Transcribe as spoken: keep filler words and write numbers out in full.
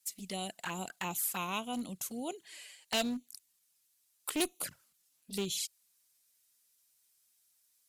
wieder er- erfahren und tun. Ähm, glücklich